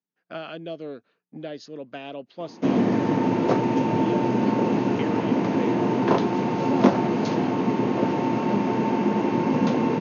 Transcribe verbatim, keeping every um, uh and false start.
Uh, another nice little battle. Plus, the